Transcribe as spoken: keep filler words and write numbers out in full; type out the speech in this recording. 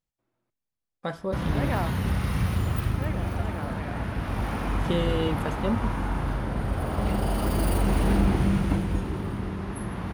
Quais foram? Legal. Legal, legal, legal. Que faz tempo?